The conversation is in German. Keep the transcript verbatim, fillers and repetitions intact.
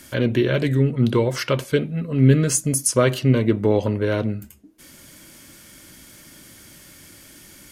eine Beerdigung im Dorf stattfinden und mindestens zwei Kinder geboren werden.